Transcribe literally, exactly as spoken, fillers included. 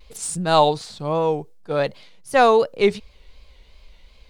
It smells so good. So if